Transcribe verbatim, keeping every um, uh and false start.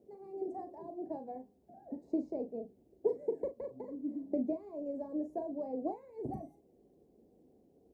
The Hang and Tuck album cover. She's shaking. The gang is on the subway. Where is that